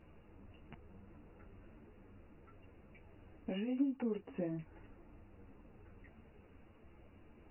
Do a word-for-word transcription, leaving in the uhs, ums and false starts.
Жизнь Турции.